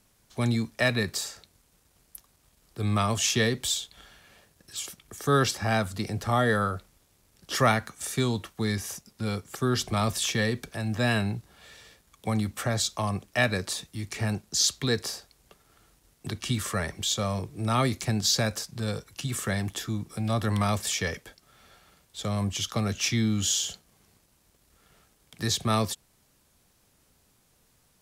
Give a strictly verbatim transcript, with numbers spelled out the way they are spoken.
when you edit the mouse shapes, first have the entire track filled with the first mouth shape, and then when you press on edit, you can split the keyframe. So now you can set the keyframe to another mouth shape. So I'm just gonna choose this mouth.